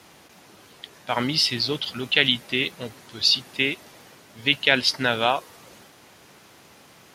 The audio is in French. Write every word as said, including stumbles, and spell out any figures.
Parmi ces autres localités on peut citer Vekalsnava.